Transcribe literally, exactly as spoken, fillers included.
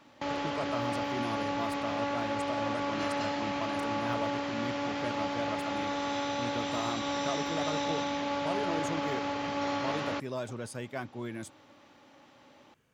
kuka tahansa finaaliin vastaan, alkaen jostain olekoneesta ja kumppaneista, niin nehän laitettu nippuun kerran kerrasta, niin, niin tota, tää oli kyllä katsottu, paljon oli sunkin valintatilaisuudessa ikään kuin